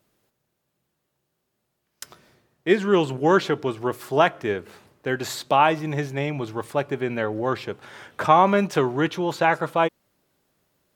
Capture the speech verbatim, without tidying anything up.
Israel's worship was reflective. Their despising his name was reflective in their worship. Common to ritual sacrifice